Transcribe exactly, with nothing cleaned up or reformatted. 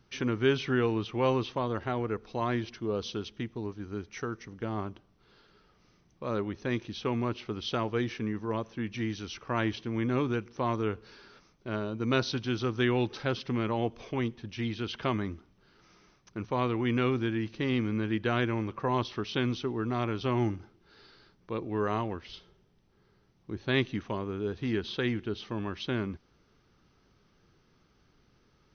of Israel, as well as, Father, how it applies to us as people of the Church of God. Father, we thank you so much for the salvation you've wrought through Jesus Christ. And we know that, Father, uh, the messages of the Old Testament all point to Jesus coming. And Father, we know that he came and that he died on the cross for sins that were not his own, but were ours. We thank you, Father, that he has saved us from our sin.